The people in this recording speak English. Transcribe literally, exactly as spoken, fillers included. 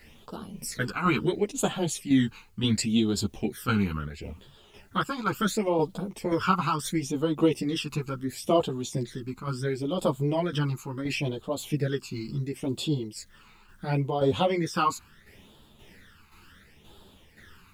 clients. And Harriet, what, what does the house view mean to you as a portfolio manager? I think, like, first of all, to have a house view is a very great initiative that we've started recently, because there's a lot of knowledge and information across Fidelity in different teams. And by having this house